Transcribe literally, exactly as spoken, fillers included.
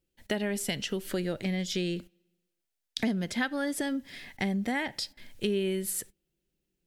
that are essential for your energy and metabolism, and that is